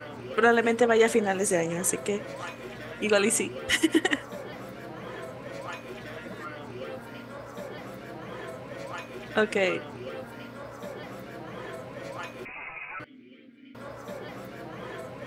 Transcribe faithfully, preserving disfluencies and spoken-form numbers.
Probablemente vaya a finales de año, así que igual y sí. Ok.